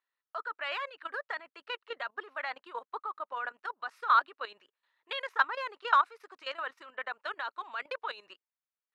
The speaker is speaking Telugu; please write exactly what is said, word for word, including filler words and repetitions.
ఒక ప్రయాణికుడు తన టికెట్కి డబ్బులివ్వడానికి ఒప్పుకోకపోవడంతో బస్సు ఆగిపోయింది. నేను సమయానికి ఆఫీసుకు చేరవలసి ఉండటంతో నాకు మండిపోయింది.